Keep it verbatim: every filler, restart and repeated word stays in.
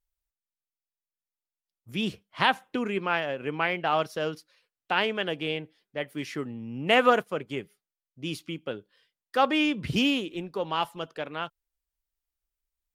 We have to remind, remind ourselves time and again that we should never forgive these people. कभी भी इनको माफ मत करना.